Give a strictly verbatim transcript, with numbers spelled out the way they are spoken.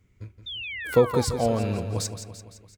Focus on what's